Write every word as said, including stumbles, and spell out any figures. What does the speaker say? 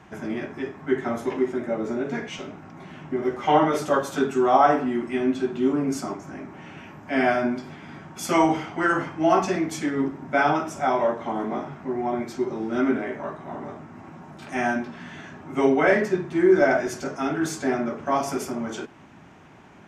I think it, it becomes what we think of as an addiction. You know, the karma starts to drive you into doing something. And so we're wanting to balance out our karma. We're wanting to eliminate our karma. And the way to do that is to understand the process in which it